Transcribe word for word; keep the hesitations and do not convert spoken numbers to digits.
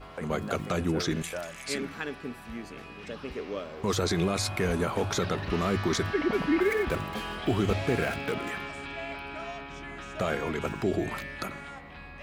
vaikka tajusin. Osasin laskea ja hoksata, kun aikuiset puhuivat perättömiä. Tai olivat puhumatta.